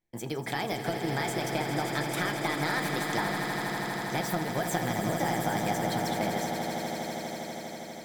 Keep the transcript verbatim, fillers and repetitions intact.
In der Ukraine konnten die meisten Experten noch am Tag danach nicht glauben. Selbst vom Geburtstag meiner Mutter erfahre ich erst, wenn schon zu spät ist.